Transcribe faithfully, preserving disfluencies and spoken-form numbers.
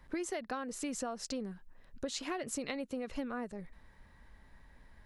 Risa had gone to see Celestina, but she hadn't seen anything of him either.